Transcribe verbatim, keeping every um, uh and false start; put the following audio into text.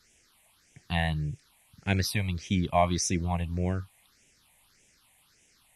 And I'm assuming he obviously wanted more.